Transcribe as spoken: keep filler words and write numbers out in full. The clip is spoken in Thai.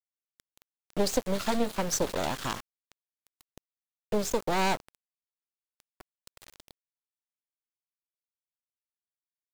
รู้สึกไม่ค่อยมีความสุขเลยอะค่ะรู้สึกว่า